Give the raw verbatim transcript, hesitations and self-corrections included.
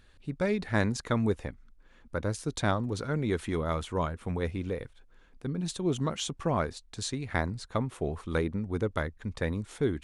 He bade Hans come with him, but as the town was only a few hours' ride from where he lived, the minister was much surprised to see Hans come forth laden with a bag containing food.